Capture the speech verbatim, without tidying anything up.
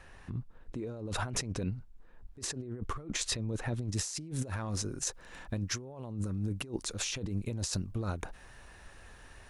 the Earl of Huntingdon, bitterly reproached him with having deceived the Houses and drawn on them the guilt of shedding innocent blood.